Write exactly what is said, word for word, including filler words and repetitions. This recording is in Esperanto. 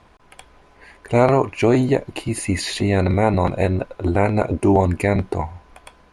Klaro ĝoje kisis ŝian manon en lana duongento.